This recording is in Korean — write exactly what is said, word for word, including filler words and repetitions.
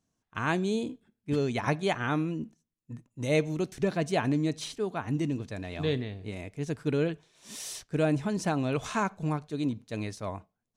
암이 그 약이 암 내부로 들어가지 않으면 치료가 안 되는 거잖아요. 네네. 예, 그래서 그를 그러한 현상을 화학공학적인 입장에서